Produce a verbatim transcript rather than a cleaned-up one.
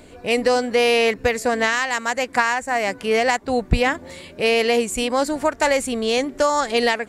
en donde el personal, amas de casa de aquí de La Tupia, eh, les hicimos un fortalecimiento en la